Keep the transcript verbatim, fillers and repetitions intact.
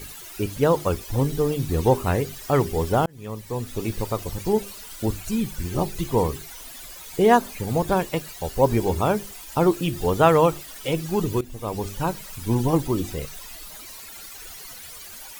এতিয়াও অভ্যন্তৰীণ ব্যৱসায় আৰু বজাৰ নিয়ন্ত্ৰণ চলি থকা কথাটো অতি বিৰক্তিকৰ। এয়া ক্ষমতাৰ এক অপব্যৱহাৰ আৰু ই বজাৰৰ একগোট হৈ থকা অৱস্থাক দুৰ্বল কৰিছে।